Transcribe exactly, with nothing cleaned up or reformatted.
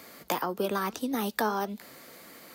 แต่เอาเวลาที่ไหนก่อน